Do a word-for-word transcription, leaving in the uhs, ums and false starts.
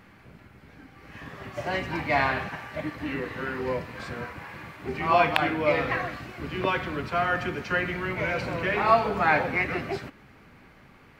Thank you, guys. You are very welcome, sir. Would you oh like to uh, Would you like to retire to the training room and have some cake? Oh my goodness.